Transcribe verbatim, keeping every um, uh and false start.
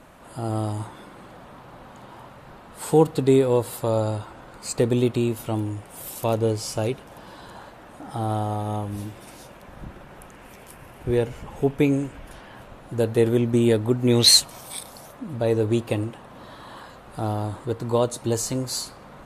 uh, fourth day of uh, stability from father's side. Um, we are hoping that there will be a good news by the weekend. Uh, with God's blessings,